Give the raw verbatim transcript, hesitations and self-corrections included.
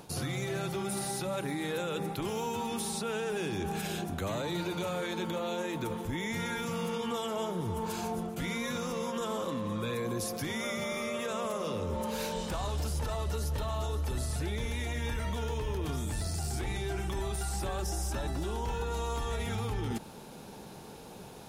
Ziedus sarietuse, gaida, gaida, gaida pilna, pilna mēnestīja. Tautas, tautas, tautas zirgus, zirgus sasegloju.